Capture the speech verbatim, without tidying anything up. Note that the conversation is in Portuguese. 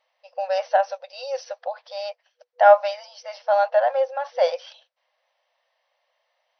e conversar sobre isso, porque talvez a gente esteja falando até da mesma série.